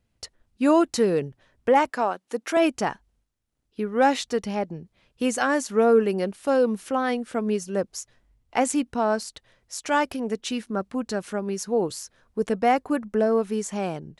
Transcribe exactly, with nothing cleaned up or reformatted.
Your turn, Blackheart the traitor. He rushed at Hadden, his eyes rolling and foam flying from his lips, as he passed, striking the chief Maputa from his horse with a backward blow of his hand.